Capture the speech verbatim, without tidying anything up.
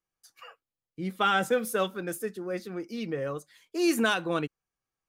he finds himself in a situation with emails, he's not going to